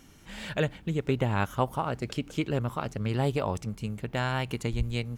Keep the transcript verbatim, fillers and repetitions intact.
อะไรแล้วอย่าไปด่าเขาเขาอาจจะคิดคิดอะไรมาเขาอาจจะไม่ไล่แกออกจริงๆก็ได้แกใจเย็น